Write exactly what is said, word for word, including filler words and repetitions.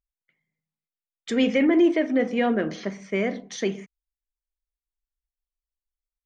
Dw i ddim yn ei ddefnyddio mewn llythyr, traethau